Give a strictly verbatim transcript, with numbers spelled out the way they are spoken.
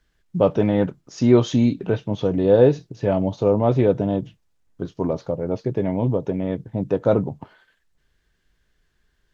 Va a tener sí o sí responsabilidades, se va a mostrar más y va a tener, pues por las carreras que tenemos, va a tener gente a cargo.